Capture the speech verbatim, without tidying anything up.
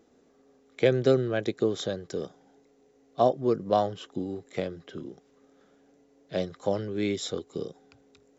Camden Medical Centre Outward Bound School Camp two and Conway Circle